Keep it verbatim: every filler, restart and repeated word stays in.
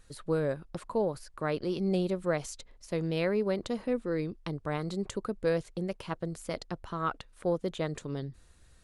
were, of course, greatly in need of rest, so Mary went to her room and Brandon took a berth in the cabin set apart for the gentlemen.